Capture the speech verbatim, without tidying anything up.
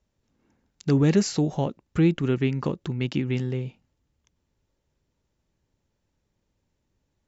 the weather's so hot pray to the rain god to make it rain leh